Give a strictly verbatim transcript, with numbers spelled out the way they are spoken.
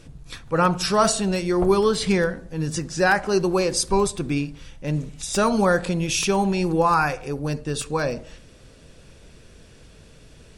But I'm trusting that your will is here, and it's exactly the way it's supposed to be. And somewhere, can you show me why it went this way?